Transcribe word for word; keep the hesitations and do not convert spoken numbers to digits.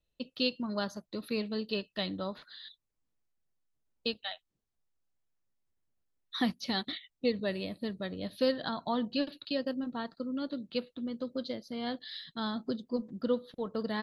एक केक मंगवा सकते हो, farewell cake kind of. Cake. अच्छा। फिर बढ़िया, फिर बढ़िया, फिर अ, और गिफ्ट की अगर मैं बात करूँ ना, तो गिफ्ट में तो कुछ ऐसा यार, अ, कुछ ग्रुप ग्रुप फोटोग्राफ